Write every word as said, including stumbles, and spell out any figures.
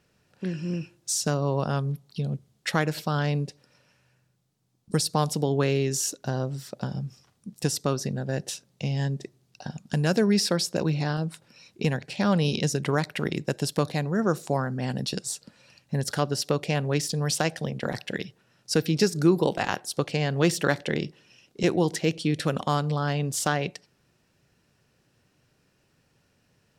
Mm-hmm. So, um, you know, try to find responsible ways of um, disposing of it. And uh, another resource that we have in our county is a directory that the Spokane River Forum manages, and it's called the Spokane Waste and Recycling Directory. So if you just Google that, Spokane Waste Directory, it will take you to an online site